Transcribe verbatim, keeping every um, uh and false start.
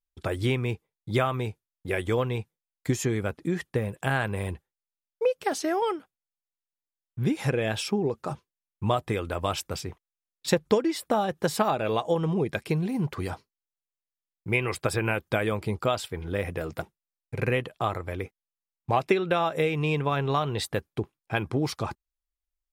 mutta Jimi, Jami ja Joni kysyivät yhteen ääneen, mikä se on? Vihreä sulka, Matilda vastasi. Se todistaa, että saarella on muitakin lintuja. Minusta se näyttää jonkin kasvin lehdeltä, Red arveli. Matildaa ei niin vain lannistettu, hän puuskahti.